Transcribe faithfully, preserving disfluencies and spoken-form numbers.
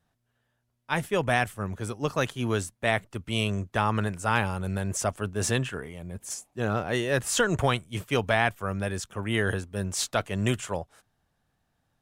I feel bad for him because it looked like he was back to being dominant Zion and then suffered this injury. And it's, you know, at a certain point you feel bad for him that his career has been stuck in neutral.